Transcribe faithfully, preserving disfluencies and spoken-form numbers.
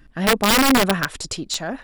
I hope I may never have to teach her.